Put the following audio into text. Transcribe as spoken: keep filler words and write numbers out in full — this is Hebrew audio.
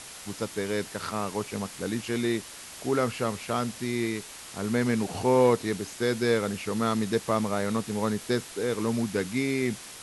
קבוצה תרד, ככה הרושם הכללי שלי, כולם שם שנתי, על מי מנוחות, יהיה בסדר, אני שומע מדי פעם רעיונות עם רוני טסלר, לא מודאגים,